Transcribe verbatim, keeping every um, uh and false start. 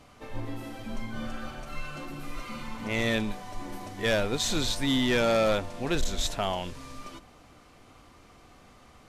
And yeah, this is the uh, what is this town?